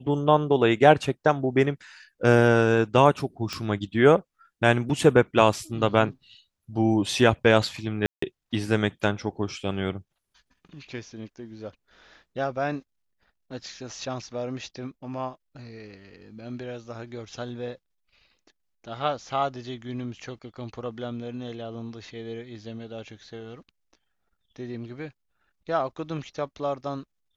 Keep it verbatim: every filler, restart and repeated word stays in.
olduğundan dolayı gerçekten bu benim e, daha çok hoşuma gidiyor. Yani bu sebeple aslında ben bu siyah beyaz filmleri izlemekten çok hoşlanıyorum. Kesinlikle güzel. Ya ben açıkçası şans vermiştim ama eee, ben biraz daha görsel ve daha sadece günümüz çok yakın problemlerini ele alındığı şeyleri izlemeyi daha çok seviyorum. Dediğim gibi ya okudum kitaplardan